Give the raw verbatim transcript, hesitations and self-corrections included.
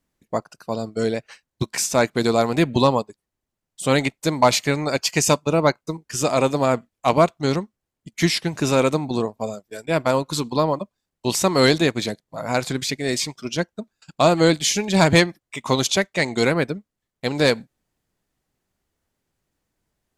Baktık falan böyle bu kız takip ediyorlar mı diye bulamadık. Sonra gittim başkalarının açık hesaplara baktım. Kızı aradım abi. Abartmıyorum. iki üç gün kızı aradım bulurum falan filan. Yani ben o kızı bulamadım. Bulsam öyle de yapacaktım abi. Her türlü bir şekilde iletişim kuracaktım. Ama öyle düşününce abi hem konuşacakken göremedim. Hem de